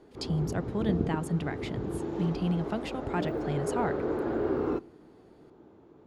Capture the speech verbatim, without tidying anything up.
Teams are pulled in a thousand directions. Maintaining a functional project plan is hard.